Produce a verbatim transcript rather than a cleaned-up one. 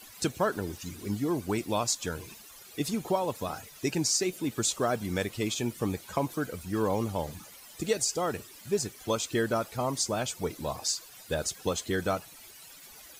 to partner with you in your weight loss journey. If you qualify, they can safely prescribe you medication from the comfort of your own home. To get started, visit plushcare.com slash weight loss. That's plushcare.